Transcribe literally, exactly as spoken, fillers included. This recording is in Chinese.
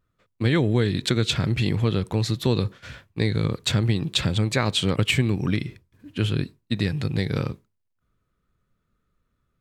没有为这个产品或者公司做的那个产品产生价值而去努力，就是一点的那个